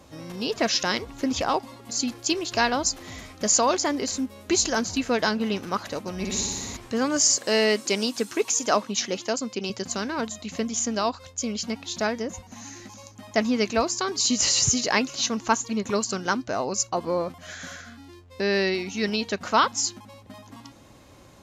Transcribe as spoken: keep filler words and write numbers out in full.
Netherstein, finde ich auch. Sieht ziemlich geil aus. Der Soul Sand ist ein bisschen ans Default angelehnt, macht aber nichts. Besonders äh, der Nether Brick sieht auch nicht schlecht aus und die Nether Zäune, also die finde ich sind auch ziemlich nett gestaltet. Dann hier der Glowstone, sieht, sieht eigentlich schon fast wie eine Glowstone Lampe aus, aber äh, hier Nether Quarz.